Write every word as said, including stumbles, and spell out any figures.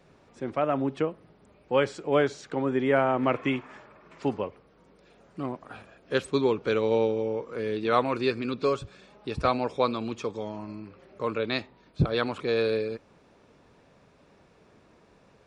¿Se enfada mucho? ¿O es, o es como diría Martí, fútbol? No, es fútbol, pero eh, llevamos diez minutos y estábamos jugando mucho con, con René. Sabíamos que